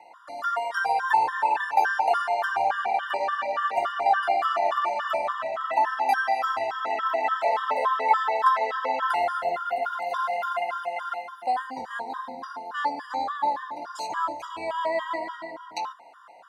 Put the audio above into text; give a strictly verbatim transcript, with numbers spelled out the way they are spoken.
秋天，